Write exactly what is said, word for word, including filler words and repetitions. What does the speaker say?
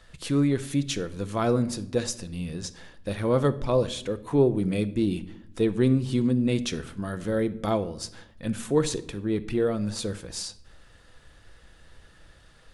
A peculiar feature of the violence of destiny is that however polished or cool we may be, they wring human nature from our very bowels and force it to reappear on the surface.